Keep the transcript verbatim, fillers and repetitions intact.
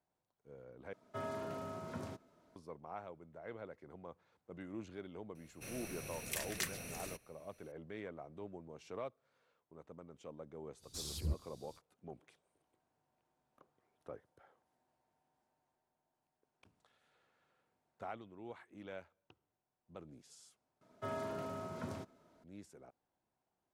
الهيئه بنهزر معاها وبندعمها، لكن هم ما بيقولوش غير اللي هم بيشوفوه بيتوقعوه بناء على القراءات العلميه اللي عندهم والمؤشرات، ونتمنى ان شاء الله الجو يستقر في اقرب وقت ممكن. طيب تعالوا نروح الى برنيس. برنيس